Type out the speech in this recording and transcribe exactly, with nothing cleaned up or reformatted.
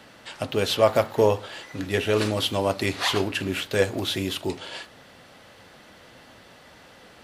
A to je svakako gdje želimo osnovati sveučilište u Sisku.